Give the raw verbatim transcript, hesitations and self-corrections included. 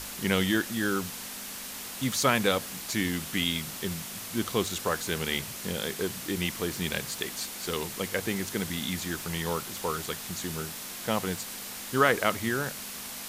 You know, you're you're you've signed up to be in the closest proximity uh, any place in the United States. So, like, I think it's going to be easier for New York as far as like consumer confidence. You're right. Out here,